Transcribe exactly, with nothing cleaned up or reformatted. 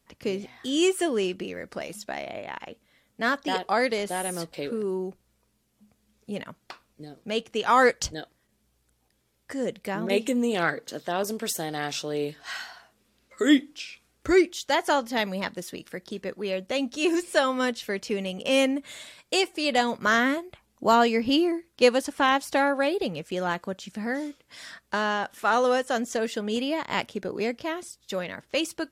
could yeah. easily be replaced by A I. Not the that, artists that I'm okay who, with. you know, no. make the art. No. Good golly. Making the art. A thousand percent, Ashley. Preach. Preach. That's all the time we have this week for Keep It Weird. Thank you so much for tuning in. If you don't mind, while you're here, give us a five-star rating if you like what you've heard. Uh, follow us on social media at Keep It Weirdcast. Join our Facebook